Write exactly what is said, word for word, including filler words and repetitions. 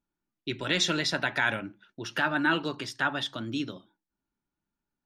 Y por eso les atacaron. Buscaban algo que estaba escondido.